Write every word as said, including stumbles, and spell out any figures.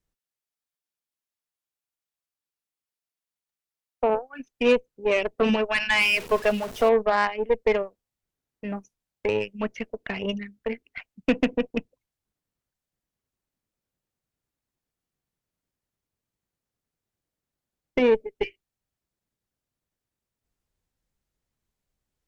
Uy, sí es cierto, muy buena época, mucho baile, pero no sé, mucha cocaína, ¿no crees? Sí, sí, sí.